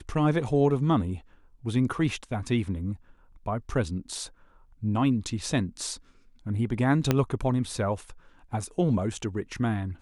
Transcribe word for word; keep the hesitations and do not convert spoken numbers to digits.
The private hoard of money was increased that evening by presents, ninety cents, and he began to look upon himself as almost a rich man.